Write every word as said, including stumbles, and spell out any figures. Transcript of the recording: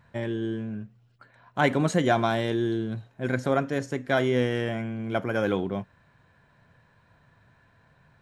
El... Ay, ¿cómo se llama? El, el restaurante este que hay en la playa del Ouro.